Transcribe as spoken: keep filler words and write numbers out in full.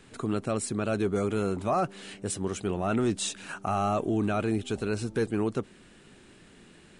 Na talasima Radio Beograda dva, ja sam Uroš Milovanović, a u narednih četrdeset pet minuta